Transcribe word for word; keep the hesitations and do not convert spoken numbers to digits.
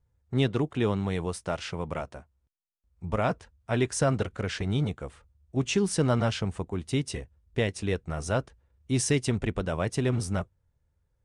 Не друг ли он моего старшего брата? Брат, Александр Крашенинников, учился на нашем факультете пять лет назад и с этим преподавателем знаком.